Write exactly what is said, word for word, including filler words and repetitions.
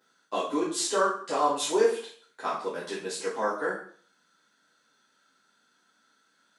"A good start, Tom Swift," complimented Mister Parker.